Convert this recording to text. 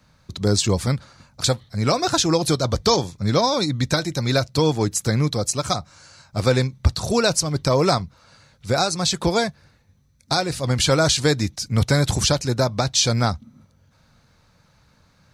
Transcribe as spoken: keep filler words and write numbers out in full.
באיזשהו אופן. עכשיו, אני לא אומר לך שהוא לא רוצה להיות אבא טוב, אני לא ביטלתי את המילה טוב או הצטיינות או הצלחה, אבל הם פתחו לעצמם את העולם. ואז מה שקורה, א', הממשלה השוודית נותנת חופשת לידה בת שנה